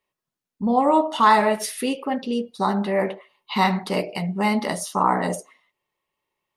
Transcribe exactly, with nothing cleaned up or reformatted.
Moro pirates frequently plundered Hamtic and went as far as